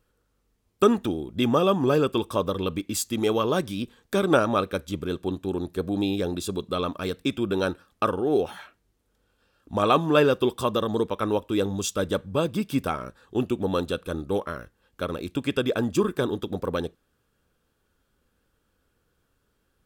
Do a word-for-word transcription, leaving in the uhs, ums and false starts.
Tentu, di malam Lailatul Qadar lebih istimewa lagi karena malaikat Jibril pun turun ke bumi yang disebut dalam ayat itu dengan Ar-Ruh. Malam Lailatul Qadar merupakan waktu yang mustajab bagi kita untuk memanjatkan doa. Karena itu kita dianjurkan untuk memperbanyak